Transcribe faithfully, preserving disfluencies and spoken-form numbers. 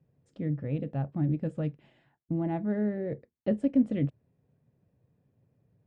You're great at that point because like whenever it's like considered